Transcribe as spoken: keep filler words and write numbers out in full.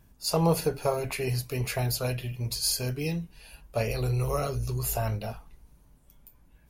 Some of her poetry has been translated into Serbian by Eleonora Luthander.